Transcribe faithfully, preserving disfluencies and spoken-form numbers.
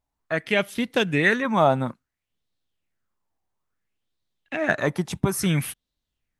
É que a fita dele, mano, é, é que tipo assim.